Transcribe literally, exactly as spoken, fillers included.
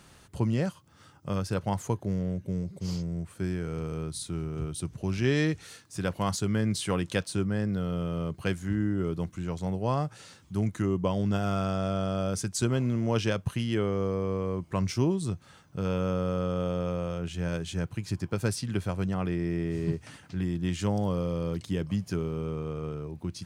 première. Euh, c'est la première fois qu'on, qu'on, qu'on fait euh, ce, ce projet. C'est la première semaine sur les quatre semaines euh, prévues euh, dans plusieurs endroits. Donc, euh, bah, on a cette semaine, moi, j'ai appris euh, plein de choses. Euh, j'ai, j'ai appris que c'était pas facile de faire venir les, les, les gens euh, qui habitent euh, au quotidien